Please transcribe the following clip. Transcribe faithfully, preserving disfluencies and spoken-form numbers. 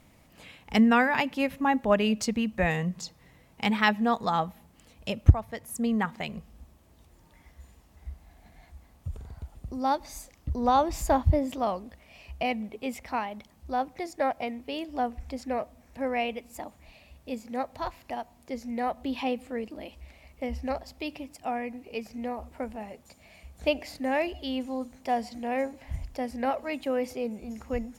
And though I give my body to be burnt and have not love, it profits me nothing. Love, love suffers long and is kind. Love does not envy. Love does not parade itself, is not puffed up, does not behave rudely, does not speak its own, is not provoked, thinks no evil, does no does not rejoice in